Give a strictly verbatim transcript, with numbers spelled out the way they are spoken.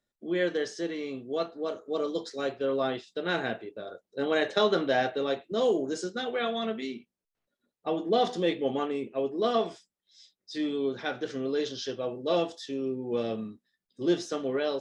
where they're sitting, what what what it looks like, their life, they're not happy about it. And when I tell them that, they're like, no, this is not where I want to be. I would love to make more money. I would love to have different relationship. I would love to um, live somewhere else.